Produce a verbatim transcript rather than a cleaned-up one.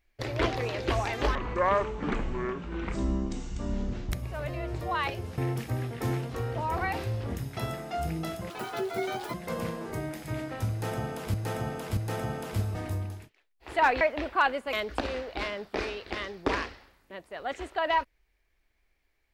three and four and one. So we do it twice. Forward. So you call this again two and three and one. That's it. Let's just go that.